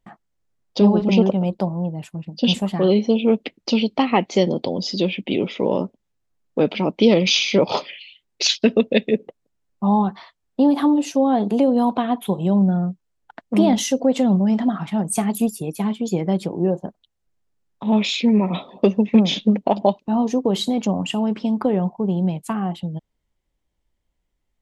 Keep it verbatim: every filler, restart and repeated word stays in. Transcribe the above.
就我不是我怎么有点没懂你在说什么？就是你说啥？我的意思是，就是大件的东西，就是比如说，我也不知道电视或者之类的。哦，因为他们说六幺八左右呢，电嗯，视柜这种东西，他们好像有家居节，家居节在九月份。哦，是吗？我都不嗯，知道。然后如果是那种稍微偏个人护理、美发什么的。